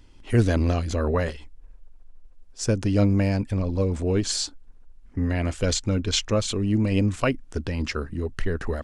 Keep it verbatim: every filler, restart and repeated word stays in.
"Here then lies our way," said the young man in a low voice. "Manifest no distrust, or you may invite the danger you appear to apprehend.